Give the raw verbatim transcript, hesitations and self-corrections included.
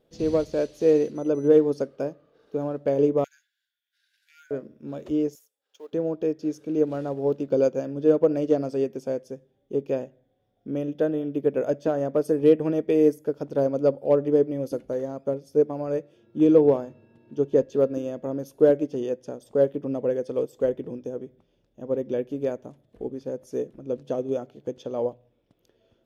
छः बार शायद से मतलब रिवाइव हो सकता है, तो हमारा पहली बार ये छोटे मोटे चीज़ के लिए मरना बहुत ही गलत है। मुझे यहाँ पर नहीं जाना चाहिए था शायद से। ये क्या है? Milton indicator. अच्छा, यहाँ पर से रेड होने पे इसका खतरा है, मतलब और रिवाइव नहीं हो सकता। यहाँ पर सिर्फ हमारे येलो हुआ है, जो कि अच्छी बात नहीं है। यहाँ पर हमें स्क्वायर की चाहिए। अच्छा, स्क्वायर की ढूंढना पड़ेगा। चलो स्क्वायर की ढूंढते हैं अभी। यहाँ पर एक लड़की गया था, वो भी शायद से मतलब जादू आँखें का चला हुआ।